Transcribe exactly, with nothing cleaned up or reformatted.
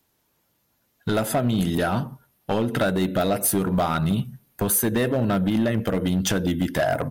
La famiglia, oltre a dei palazzi urbani, possedeva una villa in provincia di Viterbo.